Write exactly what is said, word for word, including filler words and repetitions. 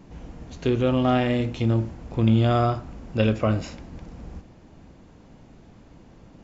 Studioline Kinokuniya Delifrance